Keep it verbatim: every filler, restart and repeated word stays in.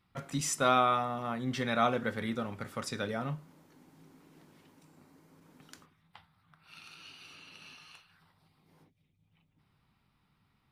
Artista in generale preferito, non per forza italiano?